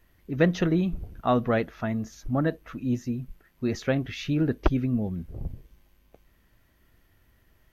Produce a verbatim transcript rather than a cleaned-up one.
Eventually, Albright finds Monet too easy, who is trying to shield a thieving woman.